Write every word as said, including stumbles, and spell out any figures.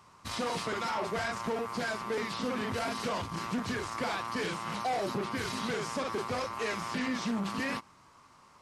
Jumping out West Coast has made sure you got jumped. You just got this, all but dismissed. Suck the duck M Cs you get.